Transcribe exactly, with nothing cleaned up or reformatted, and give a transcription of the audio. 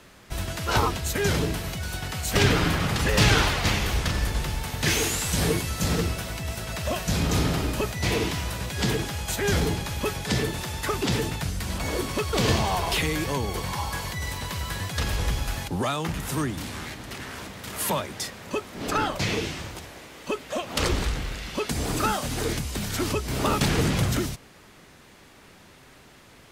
K O. Round three. Fight.